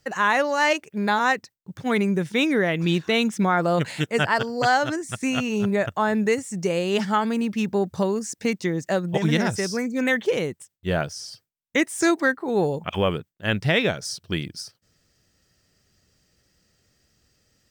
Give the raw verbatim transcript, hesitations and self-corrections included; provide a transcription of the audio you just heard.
I like not pointing the finger at me. Thanks, Marlo. Is I love seeing on this day how many people post pictures of them oh, and yes. their siblings when they're kids. Yes. It's super cool. I love it. And tag us, please.